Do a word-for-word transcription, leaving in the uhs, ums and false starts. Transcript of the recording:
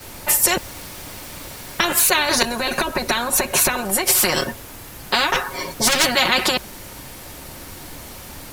Apprentissage de nouvelles compétences qui semblent difficiles. un. J'évite de hacker